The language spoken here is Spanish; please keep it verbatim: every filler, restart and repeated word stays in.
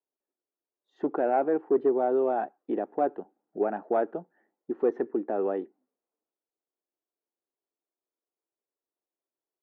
Su cadáver fue llevado a Irapuato, Guanajuato, y fue sepultado ahí.